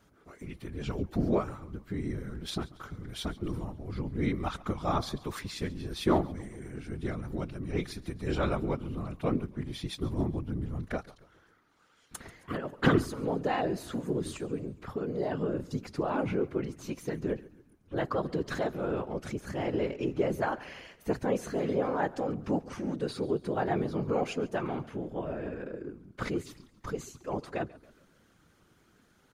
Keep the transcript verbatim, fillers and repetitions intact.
Il était déjà au pouvoir depuis le cinq novembre. Aujourd'hui, il marquera cette officialisation, mais je veux dire, la voix de l'Amérique, c'était déjà la voix de Donald Trump depuis le six novembre deux mille vingt-quatre. Alors, ce mandat s'ouvre sur une première victoire géopolitique, celle de l'accord de trêve entre Israël et Gaza. Certains Israéliens attendent beaucoup de son retour à la Maison-Blanche, notamment pour euh, pré- pré- en tout cas